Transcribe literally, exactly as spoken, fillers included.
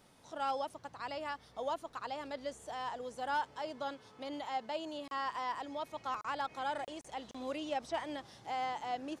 أخرى وافقت عليها أو وافق عليها مجلس الوزراء، أيضا من بينها الموافقة على قرار رئيس الجمهورية بشأن